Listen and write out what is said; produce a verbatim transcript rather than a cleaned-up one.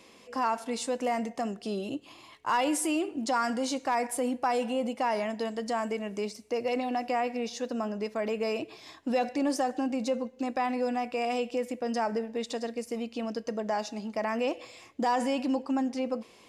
खिलाफ रिश्वत लैन की धमकी आई सी, जान की शिकायत सही पाई गई, अधिकारियों ने तुरंत जान के निर्देश दिए गए ने। उन्होंने कहा है कि रिश्वत मंगते फड़े गए व्यक्ति को सख्त नतीजे भुगतने पैणगे। उन्होंने कहा है कि असीं पंजाब दे विच भ्रिष्टाचार किसी भी कीमत उत्ते बर्दाश्त नहीं करांगे। दस दिए कि मुख्यमंत्री